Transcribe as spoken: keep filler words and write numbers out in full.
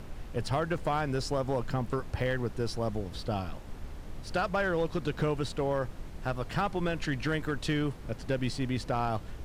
It's hard to find this level of comfort paired with this level of style. Stop by your local Tacova store, have a complimentary drink or two, that's W C B style,